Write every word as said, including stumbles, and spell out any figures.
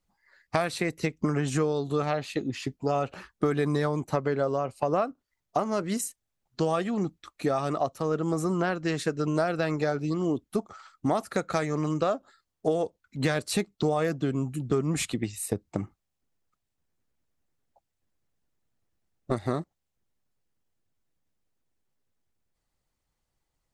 Her şey teknoloji oldu, her şey ışıklar, böyle neon tabelalar falan. Ama biz doğayı unuttuk ya. Hani atalarımızın nerede yaşadığını, nereden geldiğini unuttuk. Matka Kanyonu'nda o gerçek doğaya döndü, dönmüş gibi hissettim. Hı hı.